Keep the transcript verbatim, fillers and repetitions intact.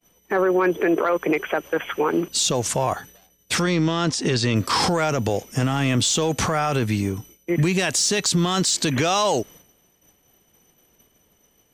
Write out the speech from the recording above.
Everyone's been broken except this one. So far. Three months is incredible, and I am so proud of you. We got six months to go.